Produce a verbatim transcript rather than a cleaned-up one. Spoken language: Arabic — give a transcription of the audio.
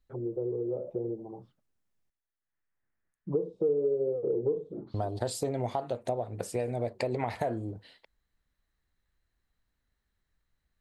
إن ده الوقت يعني المناسب. بص بص ما لهاش سن محدد طبعا، بس يعني انا بتكلم على